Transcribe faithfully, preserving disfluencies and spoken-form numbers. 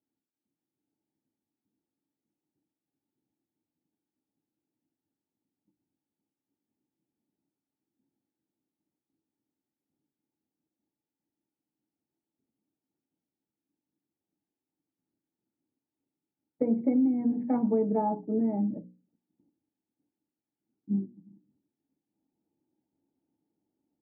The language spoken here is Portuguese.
Tem que ter menos carboidrato, né? Hum.